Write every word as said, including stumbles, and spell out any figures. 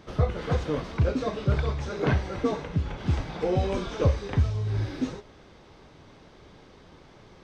Komm schon, komm schon. Jetzt noch, jetzt noch, jetzt noch. Und stopp.